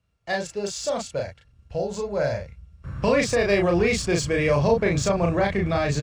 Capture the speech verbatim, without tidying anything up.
as the suspect pulls away. Police say they released this video hoping someone recognizes